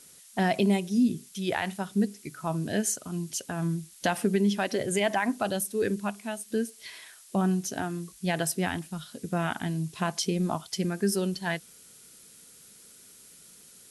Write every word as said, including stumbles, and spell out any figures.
äh, Energie, die einfach mitgekommen ist. Und ähm, dafür bin ich heute sehr dankbar, dass du im Podcast bist. Und ähm, ja, dass wir einfach über ein paar Themen, auch Thema Gesundheit,